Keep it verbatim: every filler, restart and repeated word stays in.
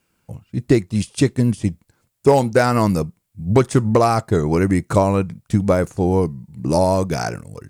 You take these chickens, you throw them down on the butcher block or whatever you call it, two by four log, I don't know what it